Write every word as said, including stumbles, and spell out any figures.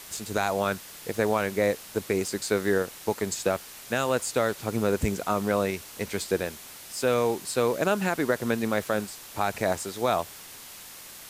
listen to that one if they want to get the basics of your booking stuff. Now let's start talking about the things I'm really interested in. So, so, and I'm happy recommending my friends' podcasts as well.